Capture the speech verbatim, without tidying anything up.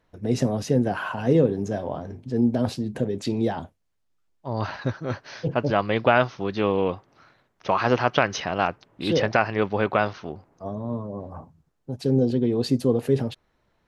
没想到现在还有人在玩，真当时特别惊讶。哦，他只要没关服就，主要还是他赚钱了，有钱是，赚他就不会关服。哦，那真的这个游戏做的非常。